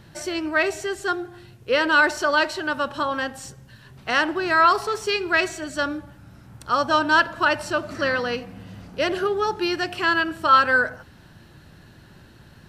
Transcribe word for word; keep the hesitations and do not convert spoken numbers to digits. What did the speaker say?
Seeing racism in our selection of opponents, and we are also seeing racism, although not quite so clearly, in who will be the cannon fodder